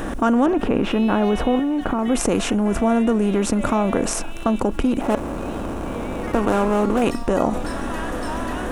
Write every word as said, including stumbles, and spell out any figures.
On one occasion, I was holding a conversation with one of the leaders in Congress. Uncle Pete had the railroad rate bill.